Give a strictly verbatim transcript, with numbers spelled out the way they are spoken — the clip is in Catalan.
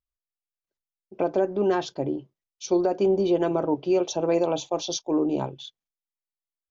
Retrat d'un àscari, soldat indígena marroquí al servei de les forces colonials.